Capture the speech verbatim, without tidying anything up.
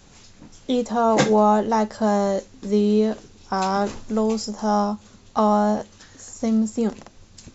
It was like they are lost or something.